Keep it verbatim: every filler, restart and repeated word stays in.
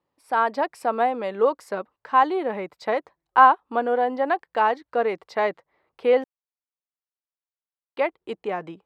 साँझक समयमे लोकसब खाली रहैत छथि आ मनोरञ्जनक काज करैत छथि, खेल, क्रिकेट इत्यादि।